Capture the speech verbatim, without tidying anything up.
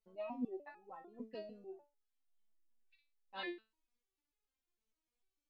gái vừa tặng quà cho nó cưng. Rồi